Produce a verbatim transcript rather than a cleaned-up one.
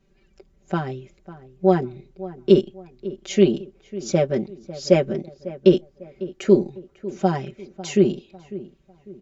five, one, eight, three, seven, seven, eight, two, five, three.